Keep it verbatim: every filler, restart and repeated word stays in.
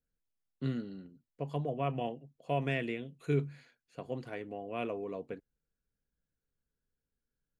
อืมเพราะเขามองว่ามองพ่อแม่เลี้ยงคือสังคมไทยมองว่าเราเราเป็น